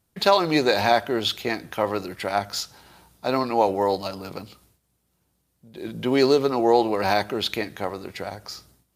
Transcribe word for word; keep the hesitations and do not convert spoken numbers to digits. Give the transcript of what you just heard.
You're telling me that hackers can't cover their tracks? I don't know what world I live in. Do we live in a world where hackers can't cover their tracks?